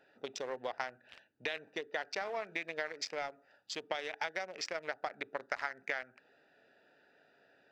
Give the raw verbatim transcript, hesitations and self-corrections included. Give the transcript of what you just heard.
pencerobohan dan kekacauan di negara Islam supaya agama Islam dapat dipertahankan.